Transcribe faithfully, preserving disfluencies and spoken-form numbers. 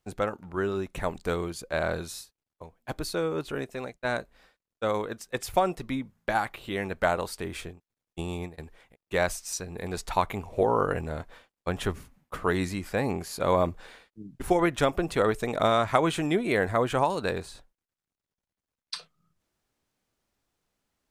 but I don't really count those as oh, episodes or anything like that. So it's it's fun to be back here in the Battle Station scene and guests and, and just talking horror and a bunch of crazy things. So um, before we jump into everything, uh, how was your New Year and how was your holidays?